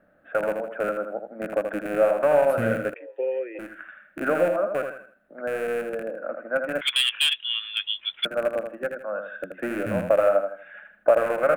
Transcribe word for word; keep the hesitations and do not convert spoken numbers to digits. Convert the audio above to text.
se habla mucho de mi continuidad o no sí. en el equipo y, y luego, bueno, pues eh, al final tienes que hacer la plantilla que no es sencillo, ¿no? Para, para lograr